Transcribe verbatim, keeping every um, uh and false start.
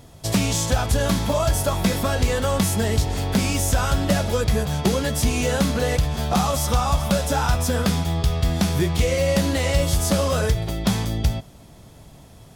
Die Stadt im Puls, doch wir verlieren uns nicht. Peace an der Brücke, Unity im Blick. Aus Rauch wird Atem, wir gehen nicht zurück.